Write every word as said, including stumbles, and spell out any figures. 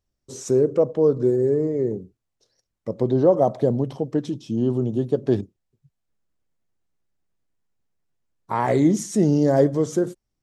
você para poder para poder jogar, porque é muito competitivo, ninguém quer perder. Aí sim, aí você